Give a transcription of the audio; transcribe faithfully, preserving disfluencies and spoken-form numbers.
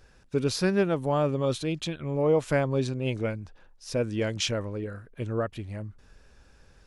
"The descendant of one of the most ancient and loyal families in England," said the young Chevalier, interrupting him.